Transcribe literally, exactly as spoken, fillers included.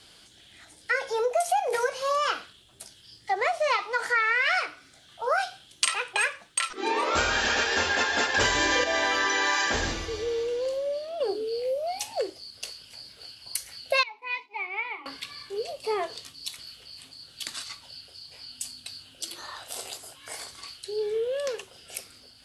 อิ่มก็ฉันดูแท้แต่ไม่แสบนะคะโอ๊ยดักดักแสบแสบแสบแสบ